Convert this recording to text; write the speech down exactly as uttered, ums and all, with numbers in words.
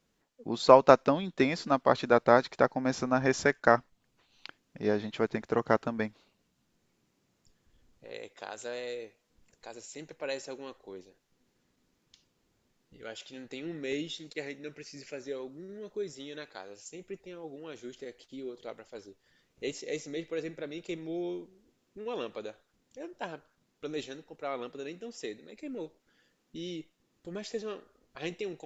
O sol está tão intenso na parte da tarde que está começando a ressecar. E a gente vai ter que trocar também. É, casa é. Casa sempre aparece alguma coisa. Eu acho que não tem um mês em que a gente não precise fazer alguma coisinha na casa. Sempre tem algum ajuste aqui ou outro lá pra fazer. Esse, esse mês, por exemplo, pra mim queimou uma lâmpada. Eu não tava planejando comprar uma lâmpada nem tão cedo, mas queimou. E por mais que seja uma... A gente tem um